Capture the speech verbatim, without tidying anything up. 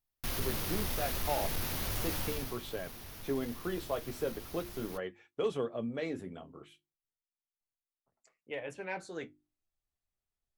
to reduce that cost sixteen percent, to increase, like you said, the click-through rate. Those are amazing numbers. Yeah, it's been absolutely